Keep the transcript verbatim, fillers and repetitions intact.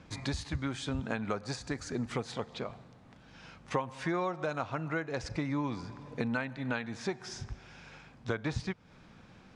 distribution and logistics infrastructure. From fewer than one hundred S K Us in nineteen ninety-six, the distribution